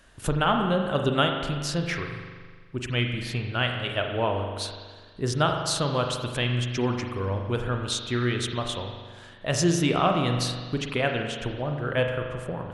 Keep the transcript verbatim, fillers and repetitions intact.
Phenomenon of the nineteenth century, which may be seen nightly at Wallack's, is not so much the famous Georgia girl with her mysterious muscle, as is the audience which gathers to wonder at her performance.